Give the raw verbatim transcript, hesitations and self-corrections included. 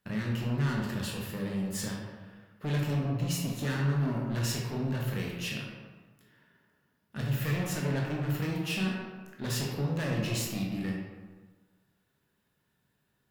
è anche un'altra sofferenza, quella che i buddisti chiamano la seconda freccia. A differenza della prima freccia, la seconda è gestibile.